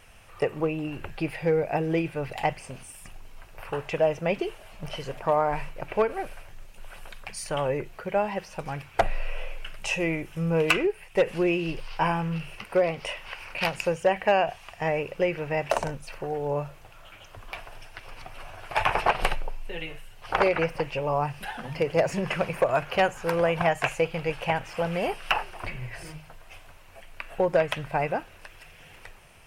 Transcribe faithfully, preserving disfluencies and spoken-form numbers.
that we give her a leave of absence for today's meeting, which is a prior appointment. So could I have someone to move that we um, grant Councillor Zaka a leave of absence for thirtieth of July two thousand twenty-five. Councillor Leenhouse has seconded. Councillor Mayor. Yes. All those in favour?